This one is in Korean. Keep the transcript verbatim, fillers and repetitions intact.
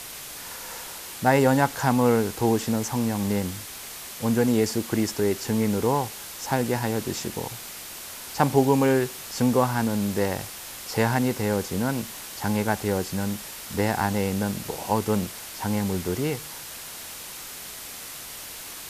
나의 연약함을 도우시는 성령님, 온전히 예수 그리스도의 증인으로 살게 하여 주시고 참 복음을 증거하는데 제한이 되어지는, 장애가 되어지는 내 안에 있는 모든 장애물들이